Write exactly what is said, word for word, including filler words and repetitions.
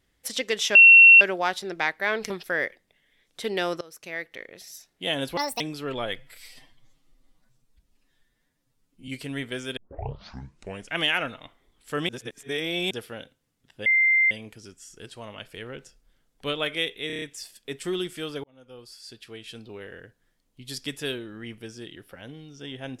such a good show to watch in the background, comfort to know those characters. Yeah, and it's one of those things where, like, you can revisit it points. I mean, I don't know. For me, it's a different thing because it's it's one of my favorites. But like it, it's it truly feels like one of those situations where you just get to revisit your friends that you hadn't